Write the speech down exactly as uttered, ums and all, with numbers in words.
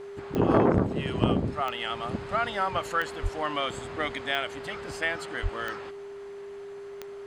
Overview of pranayama. Pranayama, first and foremost, is broken down. If you take the Sanskrit word